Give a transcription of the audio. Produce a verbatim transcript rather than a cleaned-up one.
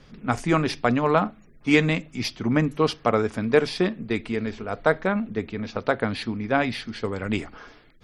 nación española tiene instrumentos para defenderse de quienes la atacan, de quienes atacan su unidad y su soberanía.